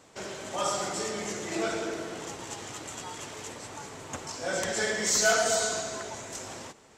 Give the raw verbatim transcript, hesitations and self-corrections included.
must continue to be lifted. As we take these steps,